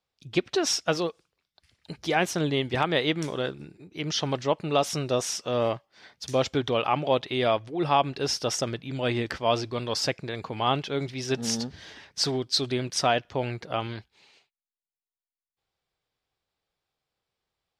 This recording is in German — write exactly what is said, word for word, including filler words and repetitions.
Gibt es, also die einzelnen Linien, wir haben ja eben oder eben schon mal droppen lassen, dass äh, zum Beispiel Dol Amroth eher wohlhabend ist, dass da mit Imrahil quasi Gondors Second in Command irgendwie sitzt mhm. zu, zu dem Zeitpunkt. Ähm,